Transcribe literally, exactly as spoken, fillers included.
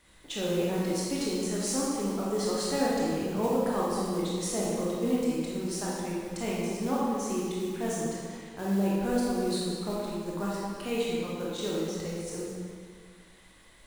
Chole and his fittings have something of this austerity in all the cults in which the saint or divinity to whom the sanctuary pertains is not conceived to be present, and make personal use of the property for the gratification of luxurious tastes.